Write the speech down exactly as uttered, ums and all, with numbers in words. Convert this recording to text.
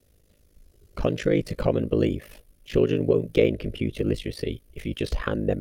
Contrary to common belief, children won't gain computer literacy if you just hand them